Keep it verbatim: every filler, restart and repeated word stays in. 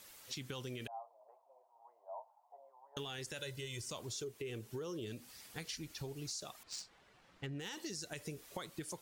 actually building it out and making it real, and you realize that idea you thought was so damn brilliant actually totally sucks. And that is, I think, quite difficult